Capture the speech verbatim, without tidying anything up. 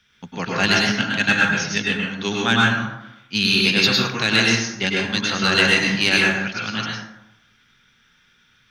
o portales que han aparecido en el mundo humano, y en esos portales le han comenzado a dar energía a las personas